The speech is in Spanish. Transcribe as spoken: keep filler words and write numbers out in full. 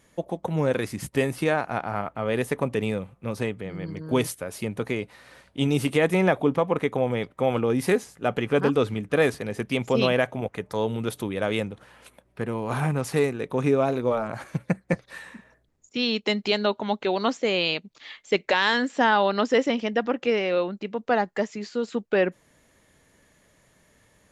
poco como de resistencia a, a- a ver ese contenido. No sé, me, me- me Mm, cuesta. Siento que... Y ni siquiera tienen la culpa porque como me, como me lo dices, la película es del ajá. dos mil tres. En ese tiempo no Sí. era como que todo el mundo estuviera viendo. Pero, ah, no sé, le he cogido algo a... Sí, te entiendo, como que uno se, se cansa o no sé, se engenta porque de un tiempo para acá se hizo súper